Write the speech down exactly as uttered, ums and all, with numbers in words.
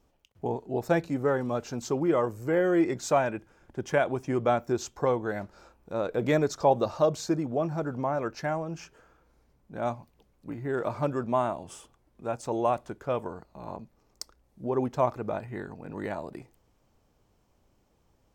Well, well, thank you very much. And so we are very excited to chat with you about this program. Uh, again, it's called the Hub City one hundred miler Challenge. Now, we hear one hundred miles. That's a lot to cover. Um, what are we talking about here in reality?